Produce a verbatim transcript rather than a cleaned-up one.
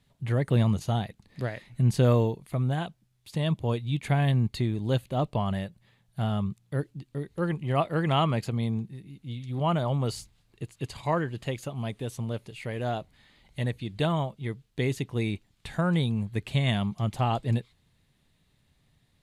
directly on the side. Right. And so from that standpoint, you trying to lift up on it, um, er, er, ergon- your ergonomics, I mean, you, you want to almost, it's it's harder to take something like this and lift it straight up. And if you don't, you're basically turning the cam on top, and it